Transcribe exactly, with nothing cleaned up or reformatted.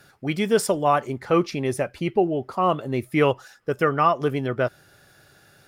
We do this a lot in coaching, is that people will come and they feel that they're not living their best.